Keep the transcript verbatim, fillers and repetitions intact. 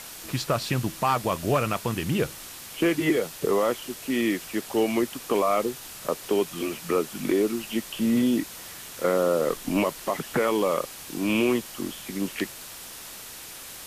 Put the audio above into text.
que está sendo pago agora na pandemia? Seria. Eu acho que ficou muito claro a todos os brasileiros de que uh, uma parcela muito significativa